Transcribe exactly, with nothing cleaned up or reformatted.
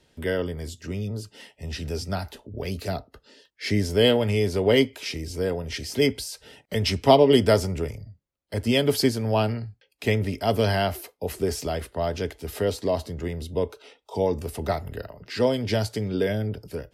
girl in his dreams, and she does not wake up. She's there when he is awake, she's there when she sleeps, and she probably doesn't dream. At the end of season one came the other half of this life project, the first Lost in Dreams book called The Forgotten Girl. Joy and Justin learned the